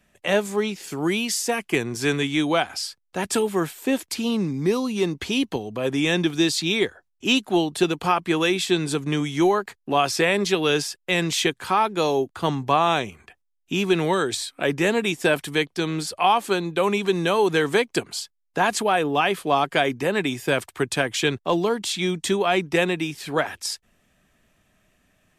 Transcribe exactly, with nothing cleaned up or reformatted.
every three seconds in the U S That's over fifteen million people by the end of this year, equal to the populations of New York, Los Angeles, and Chicago combined. Even worse, identity theft victims often don't even know they're victims. That's why LifeLock Identity Theft Protection alerts you to identity threats.